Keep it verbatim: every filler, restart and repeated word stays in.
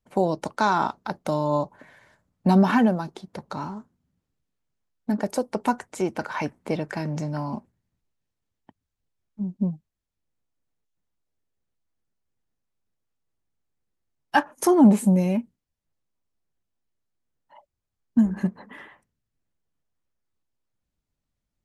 フォーとか、あと、生春巻きとか、なんかちょっとパクチーとか入ってる感じの、うんうん。あ、そうなんですね。うん